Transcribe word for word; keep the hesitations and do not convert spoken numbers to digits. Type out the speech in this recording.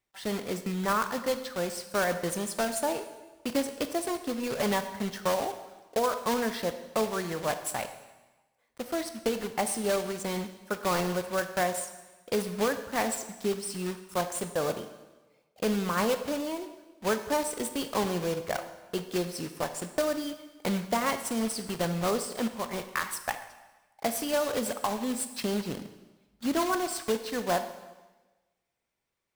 option is not a good choice for a business website because it doesn't give you enough control or ownership over your website. The first big S E O reason for going with WordPress is WordPress gives you flexibility. In my opinion, WordPress is the only way to go. It gives you flexibility, and that seems to be the most important aspect. S E O is always changing. You don't want to switch your web